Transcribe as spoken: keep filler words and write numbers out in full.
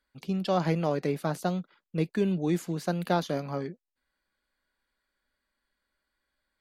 天災喺內地發生，你捐會副身家上去